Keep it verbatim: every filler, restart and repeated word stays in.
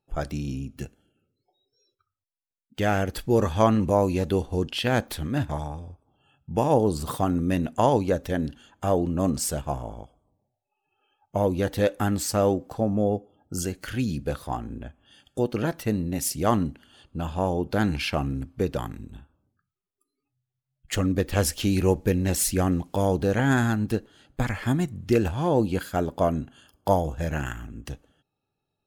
پدید. گرت برهان باید و حجت مها، باز خوان من آیت او ننسها. آیت انسوکم و ذکری بخوان، قدرت نسیان نهادنشان بدان. چون به تذکیر و به نسیان قادرند، بر همه دلهای خلقان قاهرند.